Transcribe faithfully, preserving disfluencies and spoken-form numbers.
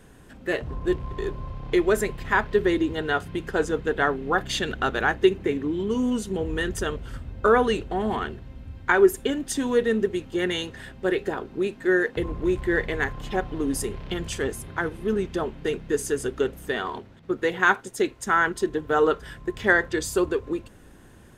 that the, it, it wasn't captivating enough because of the direction of it. I think they lose momentum early on. I was into it in the beginning, but it got weaker and weaker, and I kept losing interest. I really don't think this is a good film, but they have to take time to develop the characters so that we